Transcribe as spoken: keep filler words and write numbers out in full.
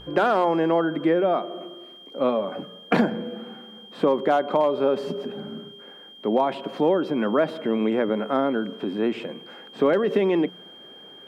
down in order to get up. Uh, so if God calls us to wash the floors in the restroom, we have an honored position. So everything in the